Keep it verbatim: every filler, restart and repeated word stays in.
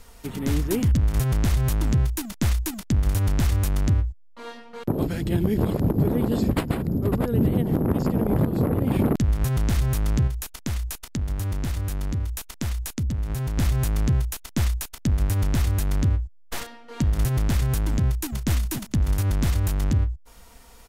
Taking it easy. I better get a move on. The leaders are reeling it in. It's going to be a close finish.